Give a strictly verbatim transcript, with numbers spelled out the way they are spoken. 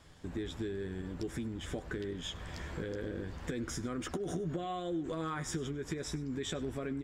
Desde golfinhos, focas, uh, tanques enormes, com robalo. Ai, se eles me tivessem deixado levar a minha